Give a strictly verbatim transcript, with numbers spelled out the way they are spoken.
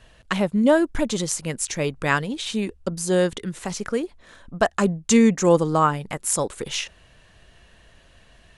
"I have no prejudice against trade brownie," she observed emphatically, "but I do draw the line at saltfish."